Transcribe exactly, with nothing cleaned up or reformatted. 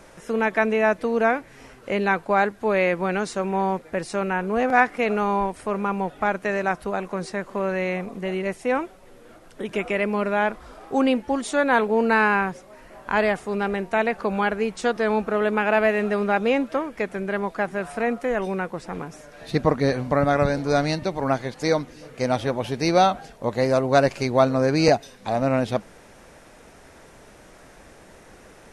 Es una candidatura en la cual, pues bueno, somos personas nuevas que no formamos parte del actual Consejo de, de Dirección y que queremos dar un impulso en algunas áreas fundamentales. Como has dicho, tenemos un problema grave de endeudamiento que tendremos que hacer frente y alguna cosa más. Sí, porque es un problema grave de endeudamiento por una gestión que no ha sido positiva o que ha ido a lugares que igual no debía, a lo menos en esa